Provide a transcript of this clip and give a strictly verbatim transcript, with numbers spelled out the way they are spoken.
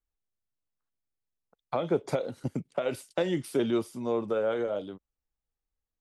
Kanka te- tersten yükseliyorsun orada ya galiba.